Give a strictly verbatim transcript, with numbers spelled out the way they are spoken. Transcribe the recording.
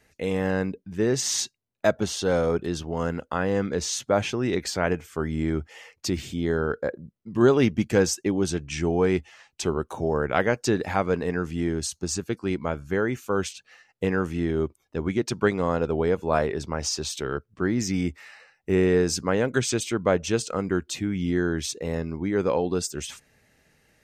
And this episode is one I am especially excited for you to hear, really because it was a joy to record. I got to have an interview, specifically my very first interview that we get to bring on to The Way of Light is my sister. Breezy is my younger sister by just under two years, and we are the oldest. There's